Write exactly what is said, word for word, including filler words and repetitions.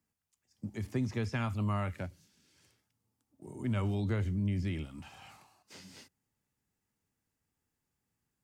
if things go south in America, you know, we'll go to New Zealand.